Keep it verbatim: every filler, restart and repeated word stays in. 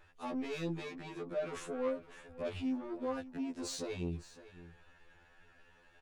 A man may be the better for it, but he will not be the same.